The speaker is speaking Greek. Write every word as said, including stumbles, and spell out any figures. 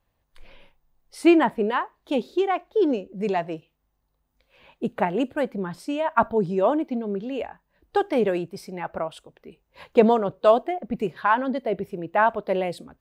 Συν Αθηνά και χειρακίνη δηλαδή. Η καλή προετοιμασία απογειώνει την ομιλία. Τότε η ροή της είναι απρόσκοπτη. Και μόνο τότε επιτυγχάνονται τα επιθυμητά αποτελέσματα.